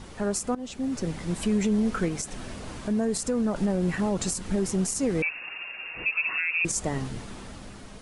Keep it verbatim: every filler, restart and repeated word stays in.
Her astonishment and confusion increased, and though still not knowing how to suppose him serious, he stand.